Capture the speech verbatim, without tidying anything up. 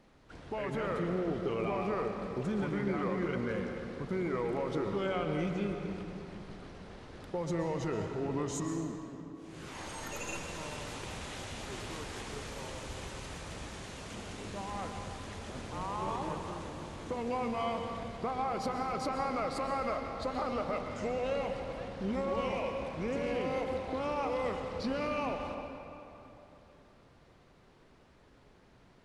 抱歉，听我的啦。抱歉，我听你的音乐呢。我听你的，抱歉。对啊，你一直。抱歉，抱歉，我的失误。上岸。好。上岸吗？上岸，上岸，上岸了，上岸了，上岸了。五、六、七、八、九。